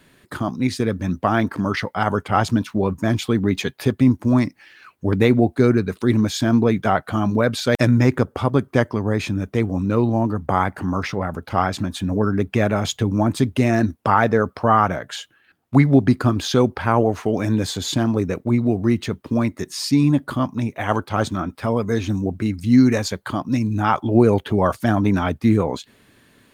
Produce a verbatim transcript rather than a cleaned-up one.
Companies that have been buying commercial advertisements will eventually reach a tipping point where they will go to the freedom assembly dot com website and make a public declaration that they will no longer buy commercial advertisements in order to get us to once again buy their products. We will become so powerful in this assembly that we will reach a point that seeing a company advertising on television will be viewed as a company not loyal to our founding ideals.